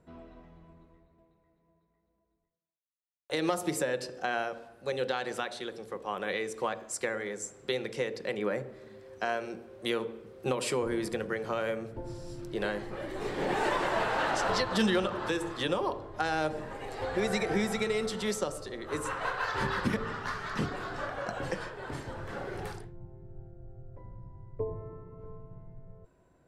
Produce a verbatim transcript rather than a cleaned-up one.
It must be said, uh, when your dad is actually looking for a partner, it is quite scary, as being the kid anyway. Um, you're not sure who he's going to bring home, you know. you, you're not. This, you're not. Uh, who's he, who's he going to introduce us to? It's